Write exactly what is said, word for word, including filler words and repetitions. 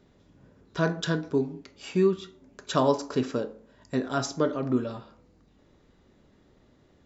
Tan Chan Boon Hugh Charles Clifford and Azman Abdullah